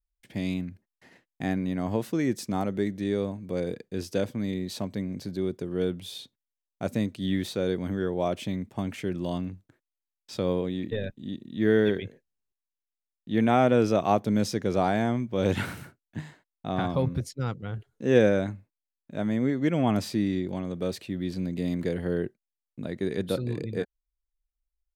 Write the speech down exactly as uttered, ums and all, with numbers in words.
pain. And, you know, hopefully it's not a big deal, but it's definitely something to do with the ribs. I think you said it when we were watching, punctured lung. So you, yeah, you you're maybe. you're not as uh, optimistic as I am, but um, I hope it's not, bro. Yeah, I mean, we, we don't want to see one of the best Q Bs in the game get hurt. Like it, it, it, it